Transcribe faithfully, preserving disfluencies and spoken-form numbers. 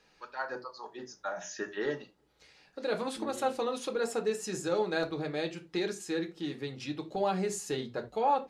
Boa tarde a todos os ouvintes da C B N. André, vamos começar falando sobre essa decisão, né, do remédio ter ser que vendido com a receita. Qual